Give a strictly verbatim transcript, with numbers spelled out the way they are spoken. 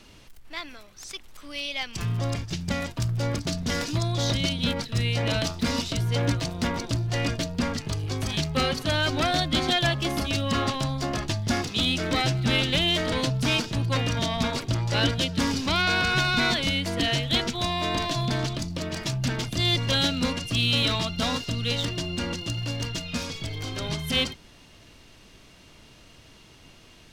Maman, secouez la montre. Mon chéri, tu es là, tout juste sept ans. Et tu poses à moi déjà la question. M'y crois que tu es les trop petits pour comprendre. Malgré tout, ma essaye répondre. C'est un mot que tu entends tous les jours. Non, c'est